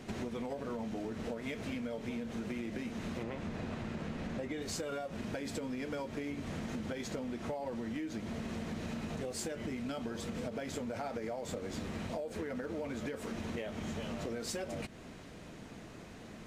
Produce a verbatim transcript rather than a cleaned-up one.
with an orbiter on board or empty M L P into the V A B. Mm-hmm. They get it set up based on the M L P and based on the crawler we're using. They'll set the numbers based on the high bay also. It's all three of them, everyone is different. Yeah. So they'll set the